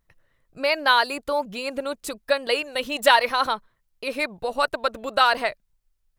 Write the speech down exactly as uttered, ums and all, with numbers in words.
ਮੈਂ ਨਾਲੀ ਤੋਂ ਗੇਂਦ ਨੂੰ ਚੁੱਕਣ ਲਈ ਨਹੀਂ ਜਾ ਰਿਹਾ ਹਾਂ। ਇਹ ਬਹੁਤ ਬਦਬੂਦਾਰ ਹੈ।